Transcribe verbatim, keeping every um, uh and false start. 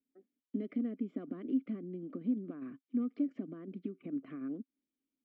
ในขณะที่ชาวบ้านอีกท่านหนึ่งก็เห็นว่านอกจากชาวบ้านที่อยู่แคมป์ถาง